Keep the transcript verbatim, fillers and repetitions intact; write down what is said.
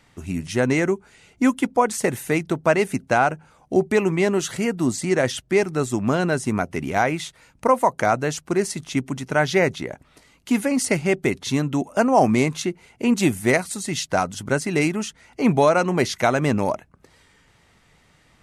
do Rio de Janeiro e o que pode ser feito para evitar ou pelo menos reduzir as perdas humanas e materiais provocadas por esse tipo de tragédia, que vem se repetindo anualmente em diversos estados brasileiros, embora numa escala menor.